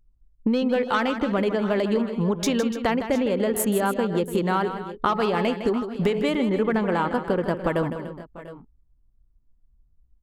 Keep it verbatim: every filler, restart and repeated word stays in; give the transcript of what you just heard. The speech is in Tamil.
நீங்கள் அனைத்து வணிகங்களையும் முற்றிலும் தனித்தனி எல் எல் சி-யாக இயக்கினால் அவை அனைத்தும் வெவ்வேறு நிறுவனங்களாக கருதப்படும்.